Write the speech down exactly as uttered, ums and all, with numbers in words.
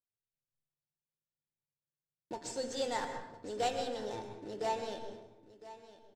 Муксудинов, не гони меня, не гони, не гони.